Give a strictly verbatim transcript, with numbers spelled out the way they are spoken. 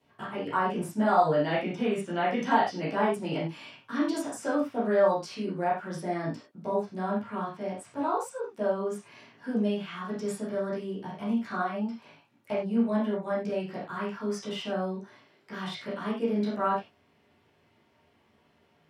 I I can smell and I can taste and I can touch and it guides me, and I'm just so thrilled to represent both nonprofits, but also those who may have a disability of any kind, and you wonder one day, could I host a show? Gosh, could I get into broadcasting?